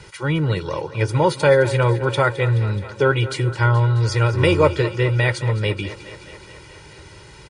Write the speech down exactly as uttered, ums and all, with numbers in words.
extremely low. Because most tires, you know, we're talking thirty-two pounds. You know, it may go up to the maximum maybe